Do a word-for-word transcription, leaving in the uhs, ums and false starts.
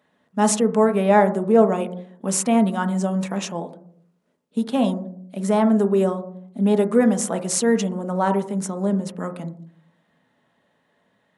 Master Bourgaillard the wheelwright was standing on his own threshold. He came, examined the wheel, and made a grimace like a surgeon when the latter thinks a limb is broken.